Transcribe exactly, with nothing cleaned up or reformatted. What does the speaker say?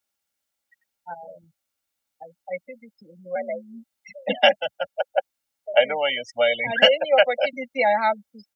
Um, I, I feel this in while I eat. I know why you're smiling. At any opportunity I have to